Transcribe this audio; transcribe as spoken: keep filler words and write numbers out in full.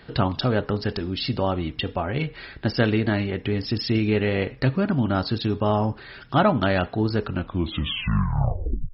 one thousand six hundred thirty-two ဦးရှိသွားပြီဖြစ်ပါတယ်။twenty-fourနာရီအတွင်းစစ်ဆေးခဲ့တဲ့ဓာတ်ခွဲနမူနာစုစုပေါင်းfive thousand five hundred ninety-sevenခုစစ်ဆေး